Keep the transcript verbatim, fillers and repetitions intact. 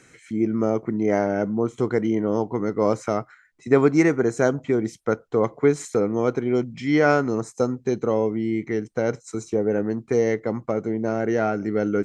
film, quindi è molto carino come cosa. Ti devo dire, per esempio, rispetto a questo, la nuova trilogia, nonostante trovi che il terzo sia veramente campato in aria a livello